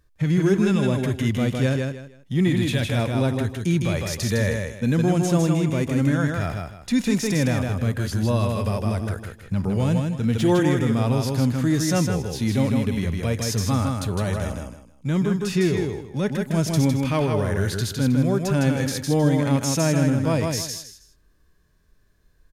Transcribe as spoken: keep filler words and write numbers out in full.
Have you, Have ridden, you ridden an electric, electric e-bike, e-bike yet? yet? You need, you need to check, check out Electric E-Bikes today, the number one selling e-bike in America. Two things stand out that bikers love about Electric. Number one, the majority of their models come pre-assembled, so you don't need to be a bike savant to ride them. Number two, Electric wants to empower riders to spend more time exploring outside on their bikes.